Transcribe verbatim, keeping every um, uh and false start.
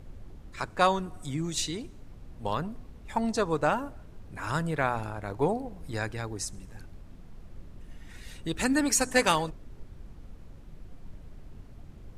가까운 이웃이 먼 형제보다 나으니라 라고 이야기하고 있습니다. 이 팬데믹 사태 가운데